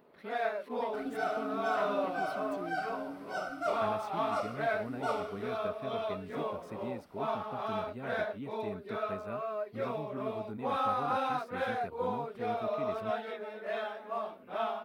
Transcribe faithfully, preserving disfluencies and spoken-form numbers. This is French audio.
Prêt pour le À la suite du Grand Night du voyage d'affaires organisé par C D S Group en partenariat avec l'I F T M Topresa, nous avons voulu redonner la parole à tous les intervenants pour évoquer les enjeux.